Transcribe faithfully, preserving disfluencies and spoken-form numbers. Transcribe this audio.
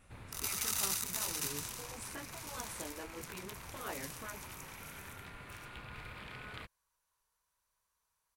Future possibilities is a simple lesson that would be required for